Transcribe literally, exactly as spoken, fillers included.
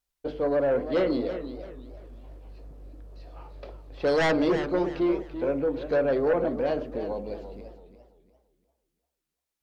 рождения села Мишковки Трандубского района Брянской области.